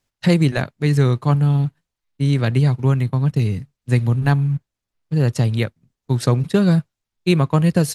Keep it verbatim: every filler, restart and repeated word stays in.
Thay vì là bây giờ con ờ, đi và đi học luôn thì con có thể dành một năm có thể là trải nghiệm cuộc sống trước. ờ. Khi mà con thấy thật